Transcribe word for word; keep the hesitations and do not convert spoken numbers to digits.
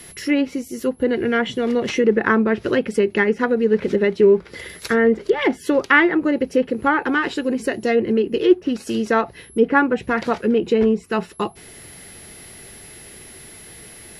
Tracy's is Open International. I'm not sure about Amber's, but like I said, guys, have a wee look at the video. And yeah, so I am going to be taking part. I'm actually going to sit down and make the A T Cs up, make Amber's pack up, and make Jenny's stuff up.